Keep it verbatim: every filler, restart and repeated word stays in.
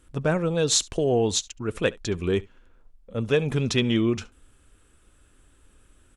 The Baroness paused reflectively, and then continued,